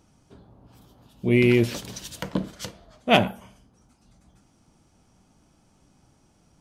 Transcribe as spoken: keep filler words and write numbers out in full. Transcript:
with that.